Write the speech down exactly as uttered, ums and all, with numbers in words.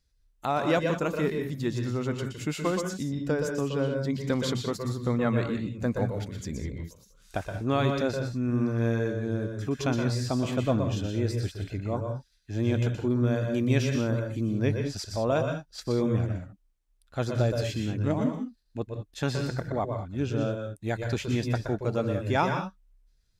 A ja potrafię widzieć dużo rzeczy w przyszłość i to jest to, że dzięki temu się po prostu uzupełniamy i ten konkurs lekcyjny. Tak, no i to jest yy, kluczem jest samoświadomość, że jest coś takiego, że nie oczekujmy, nie mierzmy innych w zespole swoją miarą. Każdy daje coś innego, bo często jest taka pułapka, nie? Że jak ktoś nie jest tak poukładany jak ja,